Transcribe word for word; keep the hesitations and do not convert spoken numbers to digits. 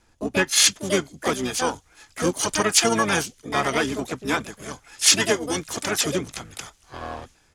오백십구 개 국가 중에서 그 쿼터를 채우는 나라가 일곱 개뿐이 안 되고요. 십이 개국은 쿼터를 채우지 못합니다.